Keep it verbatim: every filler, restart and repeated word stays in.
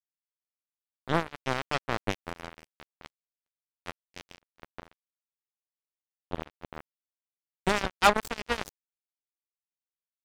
I would say this.